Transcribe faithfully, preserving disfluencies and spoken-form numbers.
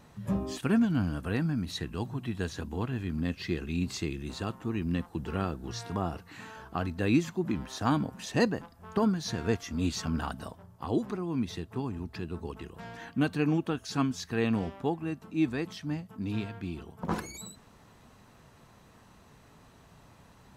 S vremena na vreme mi se dogodi da zaboravim nečije lice ili zatvorim neku dragu stvar, ali da izgubim samog sebe, tome se već nisam nadao. A upravo mi se to juče dogodilo. Na trenutak sam skrenuo pogled i već me nije bilo.